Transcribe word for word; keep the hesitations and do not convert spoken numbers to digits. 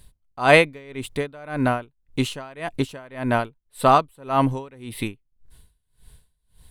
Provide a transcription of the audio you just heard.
ਆਏ ਗਏ ਰਿਸ਼ਤੇਦਾਰਾਂ ਨਾਲ ਇਸ਼ਾਰਿਆਂ ਇਸ਼ਾਰਿਆਂ ਨਾਲ ਸਾਬ ਸਲਾਮ ਹੋ ਰਹੀ ਸੀ.